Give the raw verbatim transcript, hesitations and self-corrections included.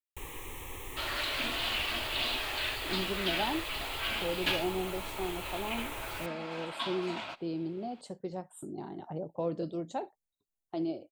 indirmeden böyle bir on on beş tane falan e, senin deyiminle çakacaksın yani. Ayak orada duracak. Hani